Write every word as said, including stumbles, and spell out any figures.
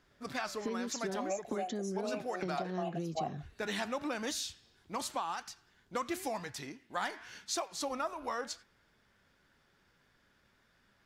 The Passover lamb. Somebody tell me real quick what was important about it. That it have no blemish, no spot, no deformity, right? So, so in other words,